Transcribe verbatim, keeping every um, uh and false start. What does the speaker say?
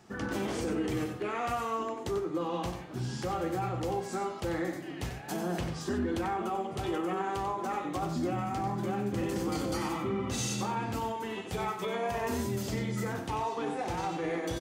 Setting it down for the law, starting out of old something. Uh, strictly down, don't play around, got much ground, got this one around. By no means I'm ready, she's got always a habit.